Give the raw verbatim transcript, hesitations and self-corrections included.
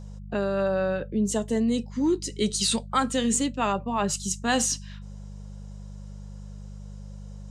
euh, une certaine écoute et qui sont intéressés par rapport à ce qui se passe